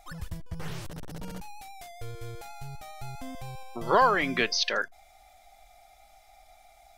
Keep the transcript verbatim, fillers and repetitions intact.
Roaring good start.